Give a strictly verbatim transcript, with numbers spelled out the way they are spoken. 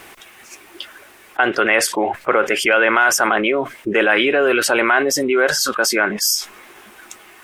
Antonescu protegió además a Maniu de la ira de los alemanes en diversas ocasiones.